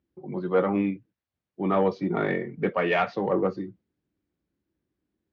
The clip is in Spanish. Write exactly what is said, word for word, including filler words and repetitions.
como si fuera un, una bocina de, de payaso o algo así.